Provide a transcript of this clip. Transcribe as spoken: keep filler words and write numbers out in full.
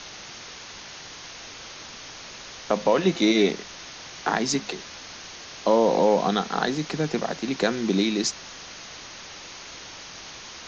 طب بقول لك ايه، عايزك. اه اه انا عايزك كده تبعتي لي كام بلاي ليست